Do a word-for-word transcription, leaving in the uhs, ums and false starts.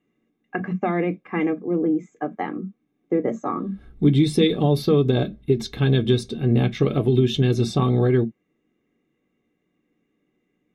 a cathartic kind of release of them through this song. Would you say also that it's kind of just a natural evolution as a songwriter?